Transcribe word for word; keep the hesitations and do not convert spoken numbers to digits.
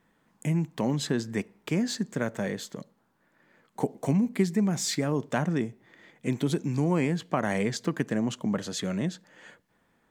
Entonces, ¿de qué se trata esto? ¿Cómo que es demasiado tarde? Entonces, ¿no es para esto que tenemos conversaciones?